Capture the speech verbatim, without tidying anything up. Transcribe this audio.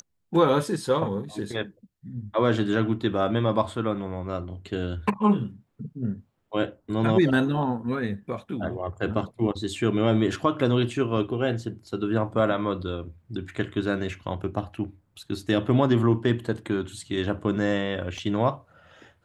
Voilà, c'est ça, ouais, c'est Ok. ça. Ah ouais, j'ai déjà goûté. Bah, même à Barcelone, on en a. Donc, euh, ouais, non, Ah non. oui, maintenant, oui, partout. Ah, bon, après, Hein. partout, hein, c'est sûr. Mais ouais, mais je crois que la nourriture euh, coréenne, c'est- ça devient un peu à la mode euh, depuis quelques années, je crois, un peu partout. Parce que c'était un peu moins développé, peut-être, que tout ce qui est japonais, euh, chinois.